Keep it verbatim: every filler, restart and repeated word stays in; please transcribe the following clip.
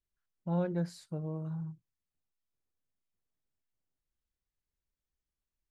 Olha só.